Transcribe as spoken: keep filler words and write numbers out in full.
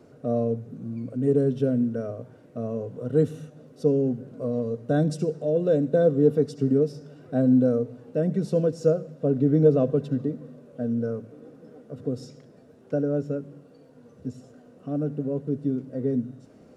uh, Neeraj and uh, uh, Riff. So uh, thanks to all the entire V F X studios, and uh, thank you so much, sir, for giving us opportunity. And uh, of course, Taleva sir, it's honor to work with you again.